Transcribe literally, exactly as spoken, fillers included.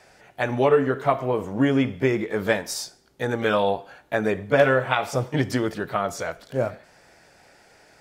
And what are your couple of really big events in the middle, and they better have something to do with your concept. Yeah.